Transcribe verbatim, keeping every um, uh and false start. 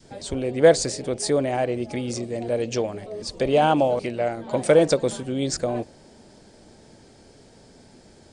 sulle diverse situazioni e aree di crisi della regione. Speriamo che la conferenza costituisca un